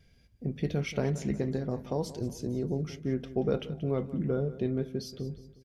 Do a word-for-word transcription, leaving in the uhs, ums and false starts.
In Peter Steins legendärer Faust-Inszenierung spielt Robert Rungebühl den Mephisto.